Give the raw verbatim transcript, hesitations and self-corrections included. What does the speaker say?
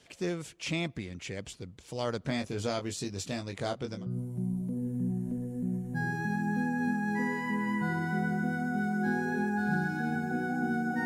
active championships. The Florida Panthers, obviously, the Stanley Cup, and the